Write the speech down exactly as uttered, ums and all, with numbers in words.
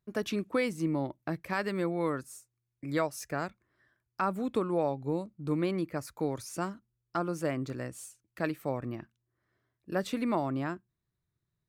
quarantacinquesimo Academy Awards, gli Oscar, ha avuto luogo domenica scorsa a Los Angeles, California. La cerimonia